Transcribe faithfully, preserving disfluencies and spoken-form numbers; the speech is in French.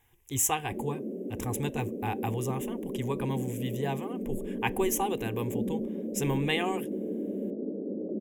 il sert à quoi? À transmettre à, à, à vos enfants pour qu'ils voient comment vous viviez avant? Pour, à quoi il sert votre album photo? C'est mon meilleur...